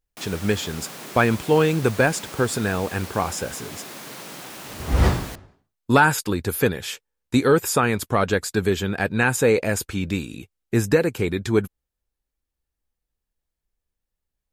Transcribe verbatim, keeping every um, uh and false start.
of missions by employing the best personnel and processes. Lastly, to finish, the Earth Science Projects Division at NASA S P D is dedicated to advancing